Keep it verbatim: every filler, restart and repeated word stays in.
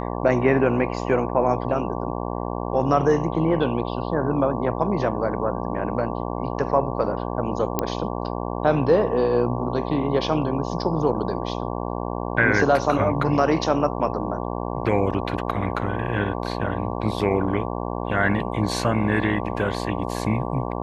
Ben geri dönmek istiyorum falan filan dedim. Onlar da dedi ki niye dönmek istiyorsun? Ya dedim ben yapamayacağım galiba dedim. Yani ben ilk defa bu kadar hem uzaklaştım hem de e, buradaki yaşam döngüsü çok zorlu demiştim. Mesela Evet sana kanka. bunları hiç anlatmadım ben. Doğrudur kanka. Evet yani zorlu. Yani insan nereye giderse gitsin